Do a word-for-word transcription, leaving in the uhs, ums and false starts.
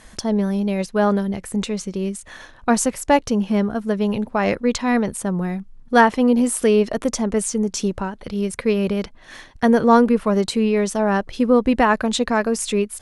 Multimillionaire's well-known eccentricities, or suspecting him of living in quiet retirement somewhere, laughing in his sleeve at the tempest in the teapot that he has created, and that long before the two years are up he will be back on Chicago streets